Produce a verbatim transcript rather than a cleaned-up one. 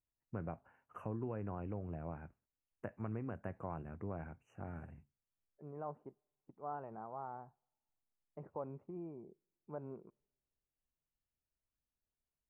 เหมือนแบบเขารวยน้อยลงแล้วอะครับแต่มันไม่เหมือนแต่ก่อนแล้วด้วยครับใช่อันนี้เราคิดคิดว่าเลยนะว่าไอ้คนที่มัน